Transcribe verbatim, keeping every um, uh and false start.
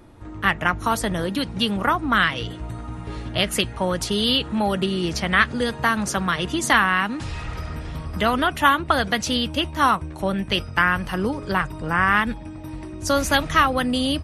อาจรับข้อเสนอหยุดยิงรอบใหม่ Exit Poll ชี้โมดีชนะเลือกตั้งสมัยที่สามโดนัลด์ทรัมป์เปิดบัญชี TikTok คนติดตามทะลุหลักล้านส่วนเสริมข่าววันนี้